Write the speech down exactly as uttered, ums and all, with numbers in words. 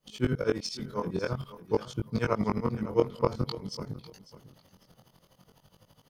Monsieur Alexis Corbière, pour soutenir l'amendement numéro trois cent trente-cinq.